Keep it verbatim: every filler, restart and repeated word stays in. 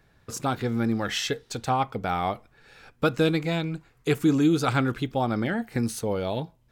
Let's not give them any more shit to talk about. But then again, if we lose one hundred people on American soil,